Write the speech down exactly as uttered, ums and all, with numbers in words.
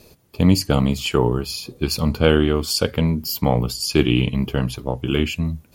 Temiskaming Shores is Ontario's second smallest city in terms of population.